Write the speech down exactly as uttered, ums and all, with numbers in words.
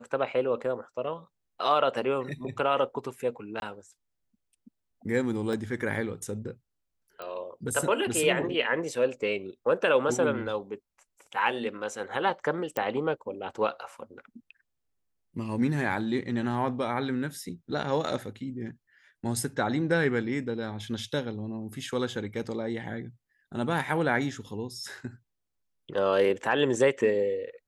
مكتبة حلوة كده محترمة، اقرا تقريبا ممكن اقرا الكتب فيها كلها بس. جامد والله، دي فكرة حلوة تصدق. اه طب بس بقول لك بس ايه، انا عندي برضه. عندي سؤال تاني، وانت لو مثلا قول. لو بتتعلم مثلا، هل هتكمل تعليمك ولا هتوقف ولا؟ ما هو مين هيعلم ان انا هقعد بقى اعلم نفسي؟ لا هوقف اكيد يعني. ما هو أصل التعليم ده هيبقى ليه؟ ده, ده عشان اشتغل، وانا مفيش ولا شركات ولا اي حاجة. انا بقى هحاول اعيش وخلاص. اه إيه، بتتعلم ازاي ت...